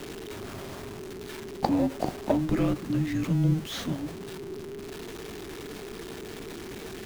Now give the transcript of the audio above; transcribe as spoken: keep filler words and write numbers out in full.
Как обратно вернуться?